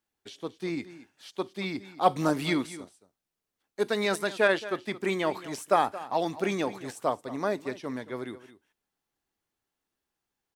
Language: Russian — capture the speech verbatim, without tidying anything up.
что ты, что ты обновился. Это не означает, что ты принял Христа, а Он принял Христа. Понимаете, о чем я говорю?